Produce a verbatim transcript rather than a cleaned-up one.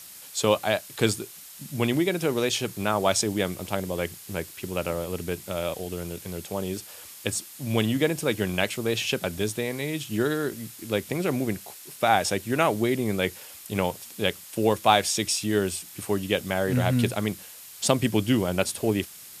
So I, because when we get into a relationship now, when I say we, I'm, I'm talking about like like people that are a little bit uh, older in their, in their twenties. It's when you get into like your next relationship at this day and age, you're like things are moving fast. Like you're not waiting in like, you know, like four, five, six years before you get married mm-hmm. or have kids. I mean, some people do, and that's totally